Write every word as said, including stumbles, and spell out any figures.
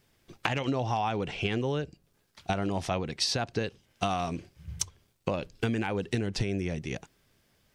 I don't know how I would handle it. I don't know if I would accept it. Um, but, I mean, I would entertain the idea.